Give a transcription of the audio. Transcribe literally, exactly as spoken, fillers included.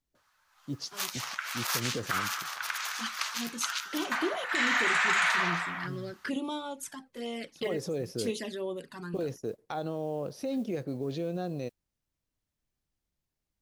いち、いち、見てさんって。あ、私、誰か見てる気がするんですよ。あの、車を使って、そうです、そうです。駐車場かなんか。そうです。あの、せんきゅうひゃくごじゅうなんねん